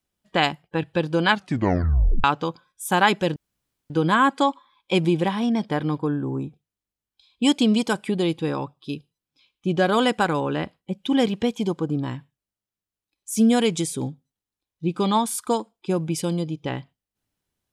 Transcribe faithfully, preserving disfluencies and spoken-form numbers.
te per perdonarti da un lato, sarai perdonato e vivrai in eterno con Lui. Io ti invito a chiudere i tuoi occhi. Ti darò le parole e tu le ripeti dopo di me. Signore Gesù, riconosco che ho bisogno di te.